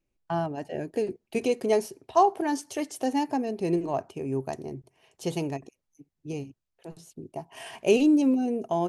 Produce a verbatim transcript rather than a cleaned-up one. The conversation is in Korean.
아 맞아요. 그 되게 그냥 스 파워풀한 스트레치다 생각하면 되는 것 같아요 요가는 제 생각에. 예 그렇습니다. A님은 어